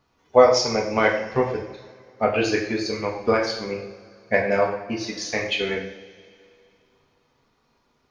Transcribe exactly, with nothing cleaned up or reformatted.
While some admired the prophet, others accused him of blasphemy, and now he seeks sanctuary.